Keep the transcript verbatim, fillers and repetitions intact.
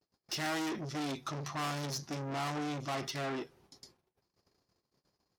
Cariot V comprised the Maui Vicariate.